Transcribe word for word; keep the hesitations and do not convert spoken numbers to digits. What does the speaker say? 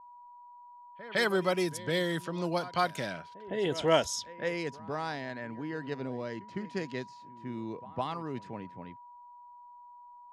Hey everybody, it's Barry from the What Podcast. Hey, it's Russ. Hey, it's Brian, and we are giving away two tickets to Bonnaroo twenty twenty.